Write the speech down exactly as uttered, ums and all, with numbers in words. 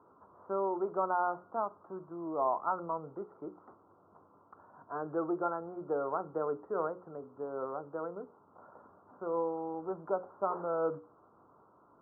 So we're gonna start to do our almond biscuits, and uh, we're gonna need the raspberry puree to make the raspberry mousse. So we've got some uh,